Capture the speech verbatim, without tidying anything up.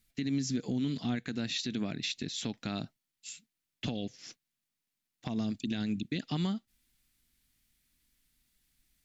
karakterimiz ve onun arkadaşları var işte Sokka, Toph falan filan gibi ama